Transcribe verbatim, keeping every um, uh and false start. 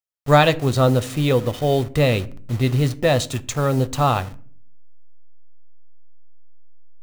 Braddock was on the field the whole day and did his best to turn the tide.